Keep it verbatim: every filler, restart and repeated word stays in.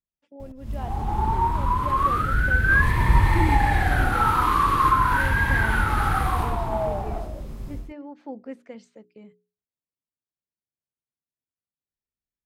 Phone वो जो आती थी ना नोकिया प्रोसेस करके एग्ज़ाम की प्रिपरेशन के लिए, जिससे वो फ़ोकस कर सकें।